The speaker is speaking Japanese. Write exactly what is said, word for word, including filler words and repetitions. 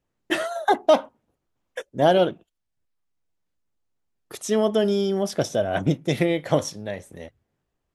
なるほど。口元にもしかしたら言ってるかもしれないですね。